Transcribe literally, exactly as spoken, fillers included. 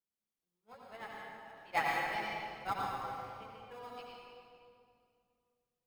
Muy buena. Mira, vamos.